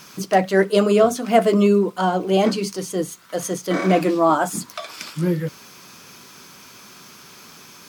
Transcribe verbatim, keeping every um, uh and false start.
inspector, and we also have a new uh, land use assist- assistant, Megan Ross. Megan.